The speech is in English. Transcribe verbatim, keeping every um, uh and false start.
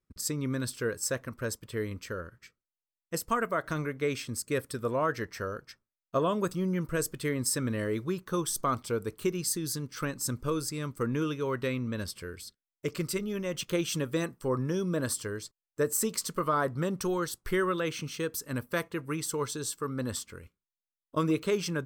senior minister at Second Presbyterian Church. As part of our congregation's gift to the larger church, along with Union Presbyterian Seminary, we co-sponsor the Kitty Susan Trent Symposium for Newly Ordained Ministers, a continuing education event for new ministers that seeks to provide mentors, peer relationships, and effective resources for ministry. On the occasion of